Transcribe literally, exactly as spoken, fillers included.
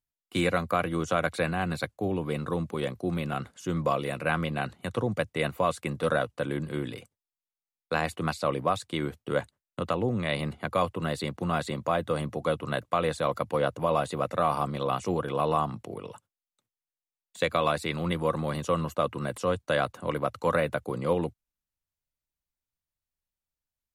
Kiiran karjui saadakseen äänensä kuuluviin rumpujen kuminan, symbaalien räminän ja trumpettien falskin töräyttelyn yli. Lähestymässä oli vaskiyhtye, jota lungeihin ja kautuneisiin punaisiin paitoihin pukeutuneet paljasjalkapojat valaisivat raahaamillaan suurilla lampuilla. Sekalaisiin univormuihin sonnustautuneet soittajat olivat koreita kuin joulu.